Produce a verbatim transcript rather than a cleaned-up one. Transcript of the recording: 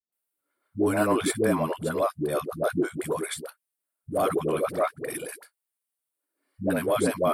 Muinahan olisi teemannut sen lattialta tai pyykkikorista. Farkut olivat ratkeilleet. Hänen vasempaan